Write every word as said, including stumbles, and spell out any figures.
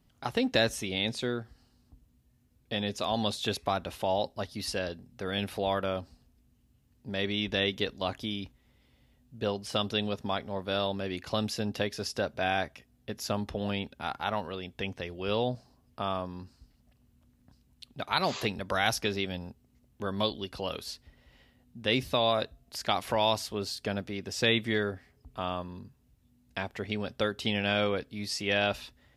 I think that's the answer. And it's almost just by default. Like you said, they're in Florida. Maybe they get lucky, build something with Mike Norvell. Maybe Clemson takes a step back at some point. I, I don't really think they will. Um, no, I don't think Nebraska's even remotely close. They thought Scott Frost was going to be the savior um, after he went thirteen and oh at U C F.